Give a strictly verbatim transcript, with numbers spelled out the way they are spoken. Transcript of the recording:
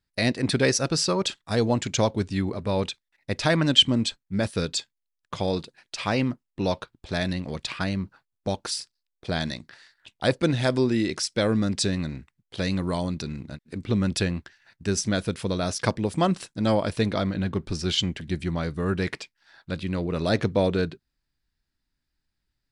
And in today's episode, I want to talk with you about a time management method called time block planning or time box planning. I've been heavily experimenting and playing around and, and implementing this method for the last couple of months. And now I think I'm in a good position to give you my verdict, let you know what I like about it,